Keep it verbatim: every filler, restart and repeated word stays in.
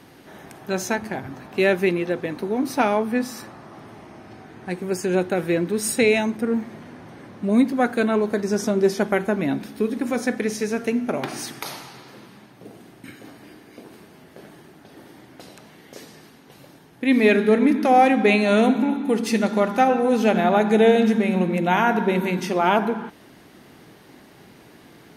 da sacada, que é a Avenida Bento Gonçalves. Aqui você já tá vendo o centro. Muito bacana a localização deste apartamento. Tudo que você precisa tem próximo. Primeiro dormitório, bem amplo, cortina corta-luz, janela grande, bem iluminado, bem ventilado.